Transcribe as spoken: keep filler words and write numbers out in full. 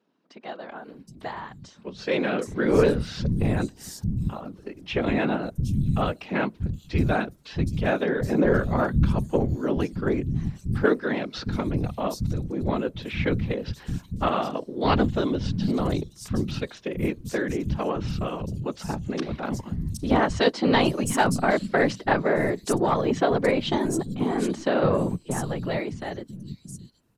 together on that. Well, Zena Ruiz and uh, Joanna uh, Kemp do that together, and there are a couple really great programs coming up that we wanted to showcase. Uh, one of them is tonight from six to eight thirty. Tell us uh, what's happening with that one. Yeah, so tonight we have our first ever Diwali celebration, and so, yeah, like Larry said, it's